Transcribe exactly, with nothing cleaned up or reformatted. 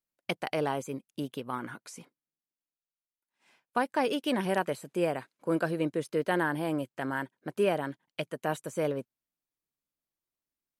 että eläisin ikivanhaksi. Vaikka ei ikinä herätessä tiedä, kuinka hyvin pystyy tänään hengittämään, mä tiedän, että tästä selvit.